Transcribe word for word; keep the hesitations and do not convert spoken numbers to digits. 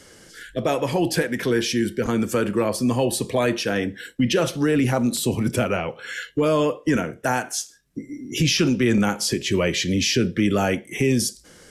about the whole technical issues behind the photographs and the whole supply chain. We just really haven't sorted that out. Well, you know, that's, he shouldn't be in that situation. He should be like, his